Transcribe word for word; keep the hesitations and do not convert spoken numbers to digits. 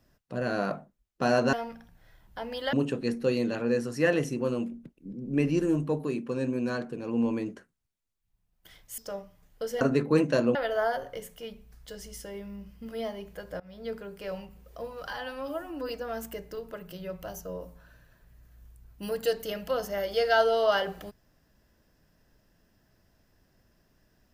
para, para dar A, a mí la... mucho que estoy en las redes sociales y bueno, medirme un poco y ponerme un alto en algún momento. Esto, o sea, Dar de cuenta lo la verdad es que yo sí soy muy adicta también. Yo creo que un, un- a lo mejor un poquito más que tú, porque yo paso mucho tiempo, o sea, he llegado al punto